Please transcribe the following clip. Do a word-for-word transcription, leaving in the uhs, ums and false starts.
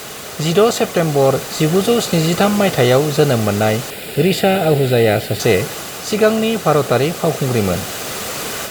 जिद' सेप्तेम्बर जिगुजौ स्निजिथाम मायथाइयाव जोनोम मोननाय ऋचा आहूजाया सासे सिगांनि भारतारि फावखुंग्रिमोन।